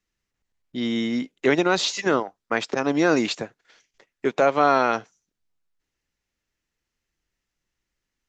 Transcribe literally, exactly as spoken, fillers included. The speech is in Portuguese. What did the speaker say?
E eu ainda não assisti não, mas tá na minha lista. Eu tava.